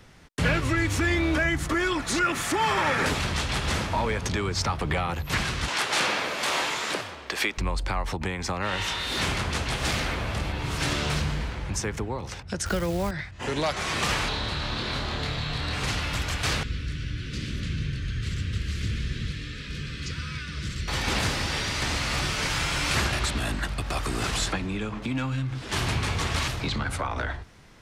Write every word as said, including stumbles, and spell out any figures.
Everything they've built will fall! All we have to do is stop a god. Defeat the most powerful beings on Earth. And save the world. Let's go to war. Good luck. X-Men Apocalypse. Magneto, you know him? He's my father.